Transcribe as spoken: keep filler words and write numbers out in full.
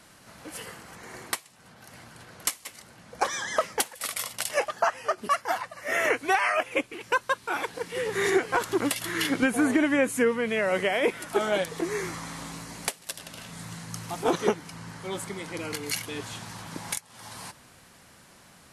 There we go! This is gonna be a souvenir, okay? Alright. I'll fucking... What else can we hit out of this bitch?